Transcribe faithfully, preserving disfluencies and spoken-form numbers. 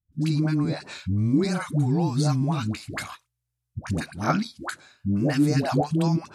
Dimenu je mirakulóza magika. Ten malík nevěděl o tom,